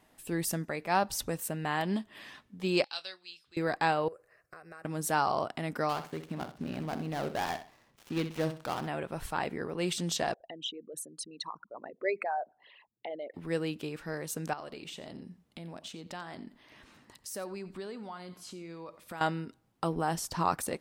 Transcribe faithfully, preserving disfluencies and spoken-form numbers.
through some breakups with some men. The other week we were out at Mademoiselle, and a girl actually came up to me and let me know that she had just gotten out of a five-year relationship, and she had listened to me talk about my breakup, and it really gave her some validation in what she had done. So we really wanted to, from a less toxic